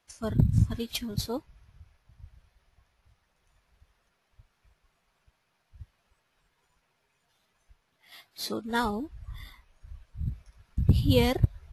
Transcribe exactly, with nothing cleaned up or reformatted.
for rich also. So now here